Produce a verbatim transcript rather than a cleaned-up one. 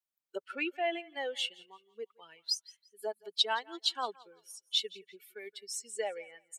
The prevailing notion among midwives is that vaginal childbirths should be preferred to cesareans,